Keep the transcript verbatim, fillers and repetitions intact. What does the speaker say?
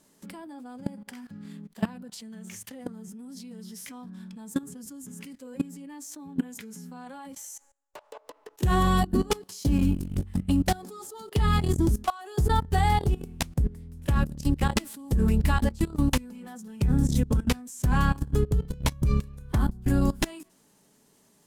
Carnavaleta, trago-te nas estrelas, nos dias de sol, nas ânsias dos escritores e nas sombras dos faróis. Trago-te em tantos lugares, nos poros da pele. Trago-te em cada eflúvio, em cada dilúvio e nas manhãs de bonança.